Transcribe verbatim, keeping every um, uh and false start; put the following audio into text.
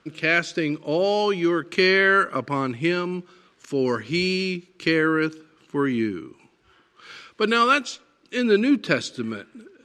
casting all your care upon him, for he careth for you. But now that's in the New Testament.